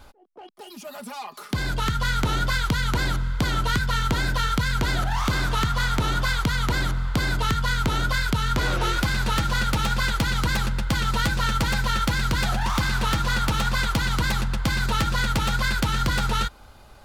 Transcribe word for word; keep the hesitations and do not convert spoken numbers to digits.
Boom shot attack.